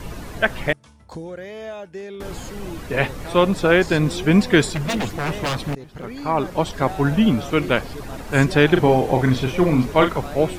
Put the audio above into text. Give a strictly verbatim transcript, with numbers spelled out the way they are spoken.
Jeg kan. Korea del Sud. Ja, sådan sagde den svenske civilforsvarsminister Carl Oskar Bolin søndag, da han talte på organisationen Folk og Forsvar